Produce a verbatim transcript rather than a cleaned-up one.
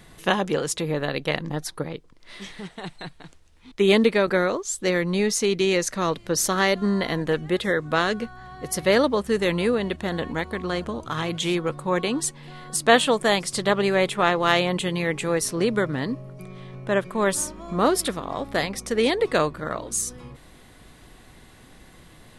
Fabulous to hear that again. That's great. The Indigo Girls, their new C D is called Poseidon and the Bitter Bug. It's available through their new independent record label, I G Recordings. Special thanks to W H Y Y engineer Joyce Lieberman. But of course, most of all, thanks to the Indigo Girls.